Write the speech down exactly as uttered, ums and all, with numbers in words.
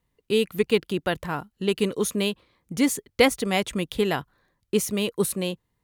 ایک wicket keeper تھا لیکن اس نے جس ٹیسٹ میچ میں کھیلا اس میں اس نے